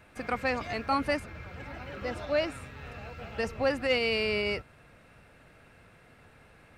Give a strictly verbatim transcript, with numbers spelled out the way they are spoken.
ese trofeo. Entonces, después, después de...